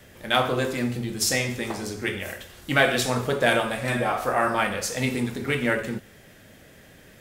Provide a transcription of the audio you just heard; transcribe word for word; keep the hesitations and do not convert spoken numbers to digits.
And alkylithium can do the same things as a Grignard. You might just want to put that on the handout for R minus, anything that the Grignard can